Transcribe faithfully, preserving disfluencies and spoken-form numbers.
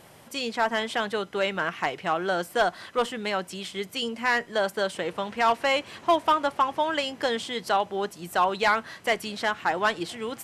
近沙滩上就堆满海漂垃圾，若是没有及时净滩，垃圾随风飘飞，后方的防风林更是遭波及遭殃。在金山海湾也是如此。